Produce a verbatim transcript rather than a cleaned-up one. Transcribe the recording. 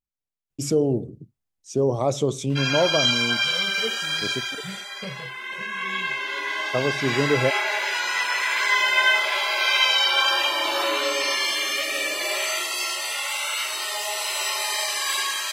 seu, seu raciocínio novamente. É um pouquinho. Você estava se vendo re-